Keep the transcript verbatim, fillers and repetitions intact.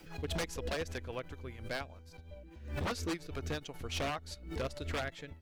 which makes the plastic electrically imbalanced. This leaves the potential for shocks, dust attraction,